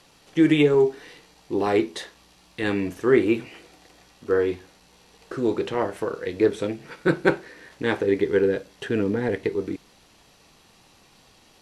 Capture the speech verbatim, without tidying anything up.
Studio Light M three. Very cool guitar for a Gibson. Now if they get rid of that Tune-o-matic, it would be